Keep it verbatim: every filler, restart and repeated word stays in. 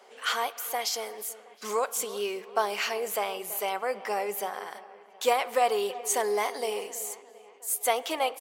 Hype Sessions, brought to you by Jose Zaragoza. Get ready to let loose. Stay connected.